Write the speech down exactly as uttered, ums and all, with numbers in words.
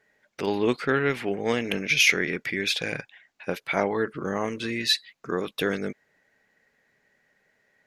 The lucrative woolen industry appears to have powered Romsey's growth during the